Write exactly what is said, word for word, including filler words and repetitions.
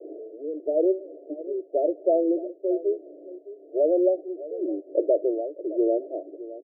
We invited people satisfying living stages, one lesson two about the life of your own heart.